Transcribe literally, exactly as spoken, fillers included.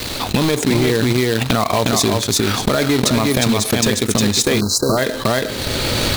One myth we hear we hear in our offices, what I give to my family is protected from the state, right? Right?